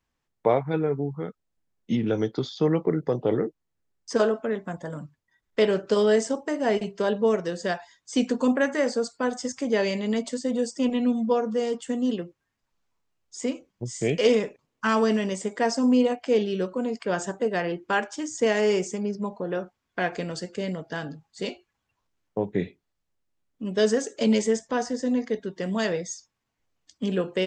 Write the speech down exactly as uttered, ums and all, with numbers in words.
baja la aguja y la meto solo por el pantalón. Solo por el pantalón. Pero todo eso pegadito al borde. O sea, si tú compras de esos parches que ya vienen hechos, ellos tienen un borde hecho en hilo, ¿sí? Ok, S- eh, ah, bueno, en ese caso mira que el hilo con el que vas a pegar el parche sea de ese mismo color para que no se quede notando, ¿sí? ok. Entonces, en ese espacio es en el que tú te mueves y lo pegas.